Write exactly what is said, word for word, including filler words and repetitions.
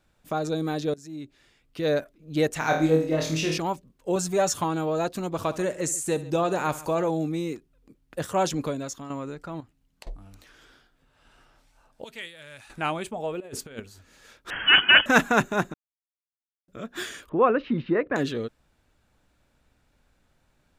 فضای مجازی که یه تعبیر دیگه‌اش میشه شما عضوی از خانواده‌تون رو به خاطر استبداد افکار عمومی اخراج میکنید از خانواده. کامان اوکی، نمایش مقابل اسپرز. خوب حالا شیش یک نشد.